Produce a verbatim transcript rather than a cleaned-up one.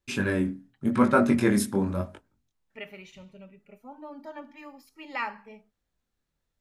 lei. L'importante è che risponda. Preferisce un tono più profondo o un tono più squillante?